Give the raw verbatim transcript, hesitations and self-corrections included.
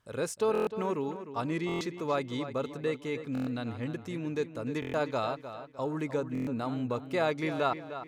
ರೆಸ್ಟೋರೆಂಟ್ನೋರು ಅನಿರೀಕ್ಷಿತ್ವಾಗಿ birthday ಕೇಕ್ನ ನನ್ ಹೆಂಡತಿ ಮುಂದೆ ತಂದಿಟ್ಟಾಗ ಅವ್ಳಿಗದ್ನ ನಂಬಕ್ಕೇ ಆಗ್ಲಿಲ್ಲ.